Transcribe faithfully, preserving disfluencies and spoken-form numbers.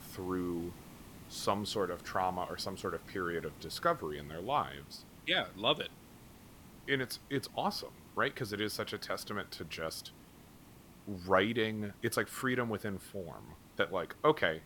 through some sort of trauma or some sort of period of discovery in their lives. Yeah, love it. And it's it's awesome, right? Because it is such a testament to just writing. It's like freedom within form. That like, okay,